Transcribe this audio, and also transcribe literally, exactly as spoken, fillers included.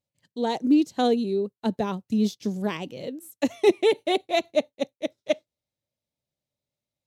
let me tell you about these dragons.